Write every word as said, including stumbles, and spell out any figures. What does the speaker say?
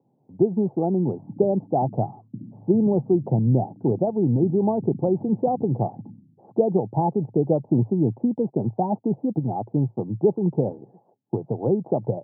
Business running with Stamps dot com. Seamlessly connect with every major marketplace and shopping cart. Schedule package pickups and see your cheapest and fastest shipping options from different carriers, with the rates up to